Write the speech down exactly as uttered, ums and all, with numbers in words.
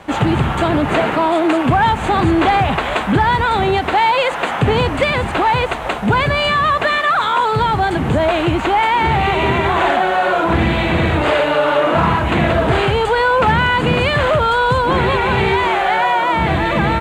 The streets gonna take on the world someday. Blood on your face, big disgrace, waving your banner all over the place. Yeah.